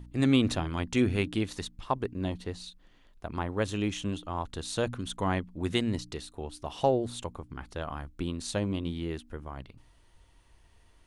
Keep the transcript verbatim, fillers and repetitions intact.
In the meantime, I do here give this public notice that my resolutions are to circumscribe within this discourse the whole stock of matter I have been so many years providing.